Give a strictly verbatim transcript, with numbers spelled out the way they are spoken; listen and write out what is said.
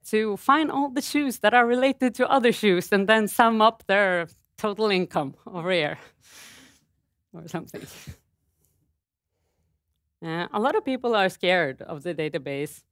to find all the shoes that are related to other shoes and then sum up their total income over here or something. Uh, a lot of people are scared of the database